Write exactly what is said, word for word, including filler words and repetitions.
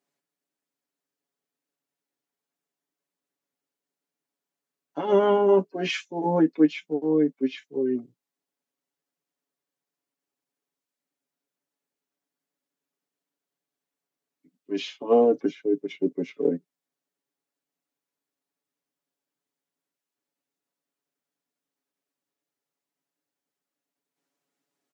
Ah, pois foi, pois foi, pois foi. Pois foi, pois foi, pois foi, pois foi.